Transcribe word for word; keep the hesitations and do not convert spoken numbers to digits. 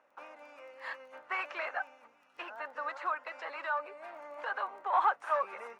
देख लेना, एक दिन तुम्हें छोड़कर चली जाऊंगी तो तुम बहुत रोगे।